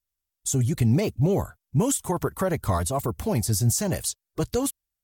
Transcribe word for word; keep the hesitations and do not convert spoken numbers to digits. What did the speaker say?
so you can make more. Most corporate credit cards offer points as incentives, but those